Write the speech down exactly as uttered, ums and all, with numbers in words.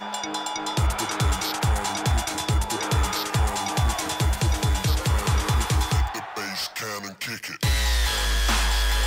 Kick it.